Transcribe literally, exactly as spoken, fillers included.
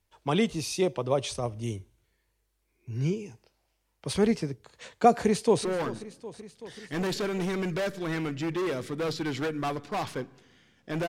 Молитесь все по два часа в день. Нет. Посмотрите, как Христос. And they said unto him in Bethlehem of Judea, for thus it is written by the prophet, and thou